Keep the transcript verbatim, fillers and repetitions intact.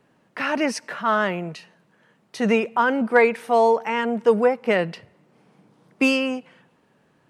God is kind to the ungrateful and the wicked. Be